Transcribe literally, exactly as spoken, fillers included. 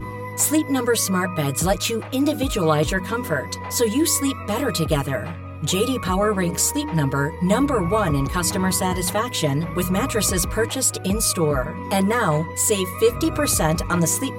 Sleep Number smart beds let you individualize your comfort, so you sleep better together. J D Power ranks Sleep Number number one in customer satisfaction with mattresses purchased in-store. And now, save fifty percent on the Sleep